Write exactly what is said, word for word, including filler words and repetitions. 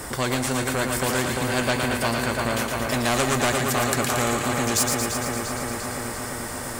Plugins in the correct folder, you can head back into Final Cut Pro. And now that we're back in Final Cut Pro, you can just